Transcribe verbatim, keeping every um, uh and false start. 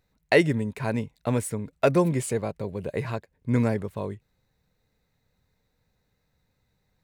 ꯑꯩꯒꯤ ꯃꯤꯡ ꯈꯥꯟꯅꯤ ꯑꯃꯁꯨꯡ ꯑꯗꯣꯝꯒꯤ ꯁꯦꯕꯥ ꯇꯧꯕꯗ ꯑꯩꯍꯥꯛ ꯅꯨꯡꯉꯥꯏꯕ ꯐꯥꯎꯏ꯫